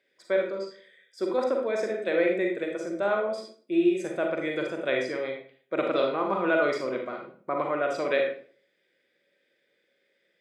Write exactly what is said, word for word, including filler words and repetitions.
expertos, su costo puede ser entre veinte y treinta centavos y se está perdiendo esta tradición. En... Pero perdón, no vamos a hablar hoy sobre pan, vamos a hablar sobre